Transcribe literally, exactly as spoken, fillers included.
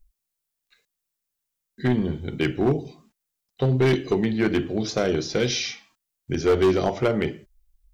Une des bourres, tombée au milieu des broussailles sèches, les avait enflammées.